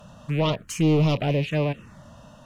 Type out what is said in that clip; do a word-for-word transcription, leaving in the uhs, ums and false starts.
want to help others show up.